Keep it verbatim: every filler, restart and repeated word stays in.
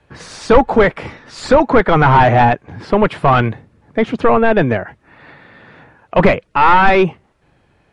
So quick, so quick on the hi-hat. So much fun. Thanks for throwing that in there. Okay, I